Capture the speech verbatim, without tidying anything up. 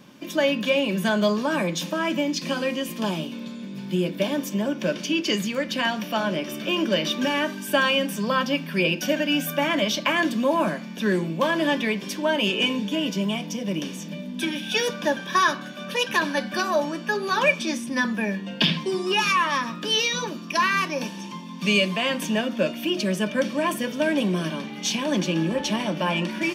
Play games on the large five inch color display. The advanced notebook teaches your child phonics, English, math, science, logic, creativity, Spanish, and more through one hundred twenty engaging activities. To shoot the puck, click on the goal with the largest number. Yeah, you got it! The advanced notebook features a progressive learning model, challenging your child by increasing